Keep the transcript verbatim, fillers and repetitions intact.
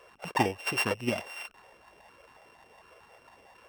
Of course, he said yes.